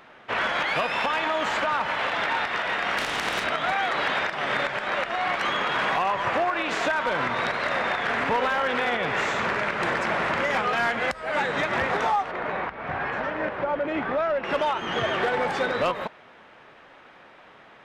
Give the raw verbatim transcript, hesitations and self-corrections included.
The final stop. A forty-seven for Larry Nance. Yeah, Larry. Come on. Dominique, Larry, come on. You gotta go center. The